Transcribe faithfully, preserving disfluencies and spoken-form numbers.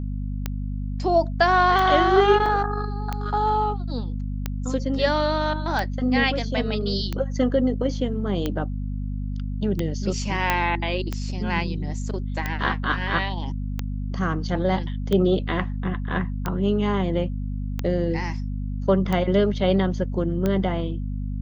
ถูกต้อเอ้ยงอ๋อสุดฉันนึกยอดฉันนึกง่ายว่าเชียงกันไปไหมนี่เออฉันก็นึกว่าเชียงใหม่แบบอยู่เหนือสุดไงไม่ใช่เชียงอืรายอยู่เหนือมสุดจ้าอ่ะอ่ะอ่ะถามฉันแหละอืมทีนี้อ่ะอ่ะอ่ะเอาให้ง่ายเลยเอออ่ะคนไทยเริ่มใช้นามสกุลเมื่อใด